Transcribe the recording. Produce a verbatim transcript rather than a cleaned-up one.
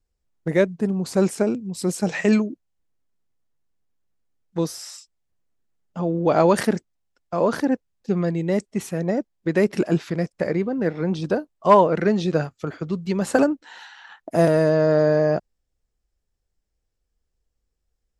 بجد المسلسل مسلسل حلو. بص، هو اواخر اواخر الثمانينات تسعينات بداية الالفينات تقريبا، الرينج ده اه الرينج ده في الحدود دي مثلا. آه